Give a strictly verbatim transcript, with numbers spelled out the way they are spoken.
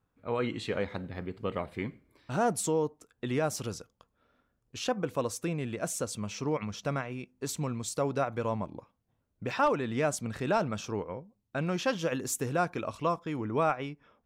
أو أي إشي أي حد بحب يتبرع فيه. هاد صوت إلياس رزق، الشاب الفلسطيني اللي أسس مشروع مجتمعي اسمه المستودع برام الله. بحاول إلياس من خلال مشروعه أنه يشجع الاستهلاك الأخلاقي والواعي